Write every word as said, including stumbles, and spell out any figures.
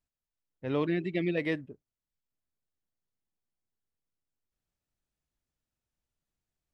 الاغنيه دي جميله جدا.